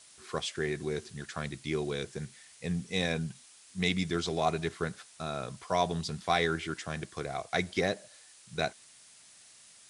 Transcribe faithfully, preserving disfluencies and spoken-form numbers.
frustrated with and you're trying to deal with, and and and maybe there's a lot of different uh, problems and fires you're trying to put out. I get that